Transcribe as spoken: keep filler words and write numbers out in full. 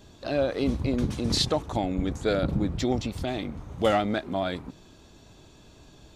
Uh, in, in, in Stockholm with, uh, with Georgie Fame, where I met my